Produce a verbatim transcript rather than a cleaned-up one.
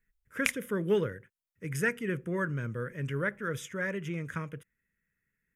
Christopher Woolard, Executive Board Member and Director of Strategy and Competition.